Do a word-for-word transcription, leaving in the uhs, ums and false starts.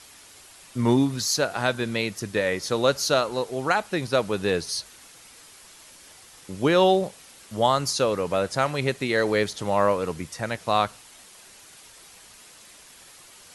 moves have been made today. So let's uh, we'll wrap things up with this. Will Juan Soto, by the time we hit the airwaves tomorrow, it'll be ten o'clock.